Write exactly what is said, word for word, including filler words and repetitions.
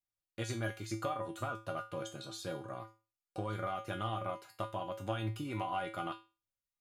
Esimerkiksi karhut välttävät toistensa seuraa. Koiraat ja naaraat tapaavat vain kiima-aikana.